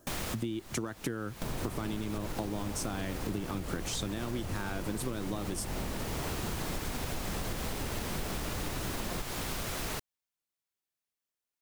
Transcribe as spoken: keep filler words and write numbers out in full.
the director for Finding Nemo alongside Lee Unkrich. So now we have, and this is what I love, is